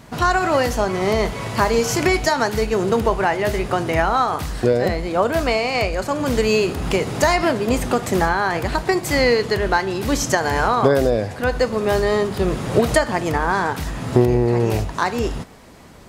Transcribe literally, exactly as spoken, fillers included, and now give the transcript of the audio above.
팔월호에서는 다리 십일자 만들기 운동법을 알려드릴 건데요. 네. 네, 이제 여름에 여성분들이 이렇게 짧은 미니스커트나 이게 핫팬츠들을 많이 입으시잖아요. 네네. 그럴 때 보면은 좀 오자 다리나 음... 다리 알이